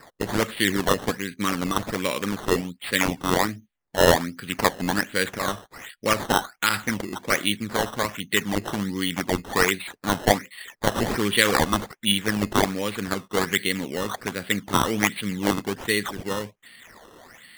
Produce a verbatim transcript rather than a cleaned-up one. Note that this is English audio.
It's luxury who both is man of the match for a lot of them from training one, um, because he popped them in at first half. Whilst I think it was quite even first half, he did make some really big saves, and I think that just shows you how almost even the game was and how good of a game it was, because I think Paul made some really good saves as well.